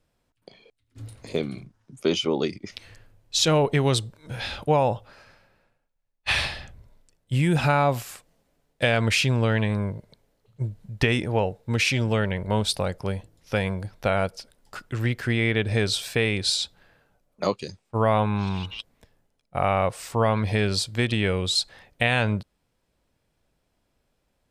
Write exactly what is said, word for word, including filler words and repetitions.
him visually? So it was, well, you have a machine learning day, well, machine learning most likely thing that recreated his face. Okay. From, uh, from his videos, and